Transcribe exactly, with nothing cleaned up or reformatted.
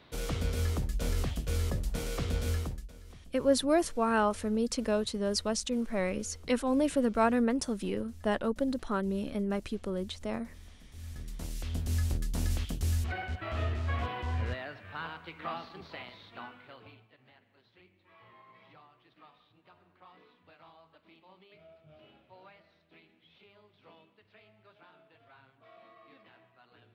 It was worthwhile for me to go to those western prairies, if only for the broader mental view that opened upon me in my pupillage there. There's Party Cross and Sandstone Hill Heath and Memphis Street, George's Cross and Govan Cross, where all the people meet. West Street, Shields Road, the train goes round and round. You never live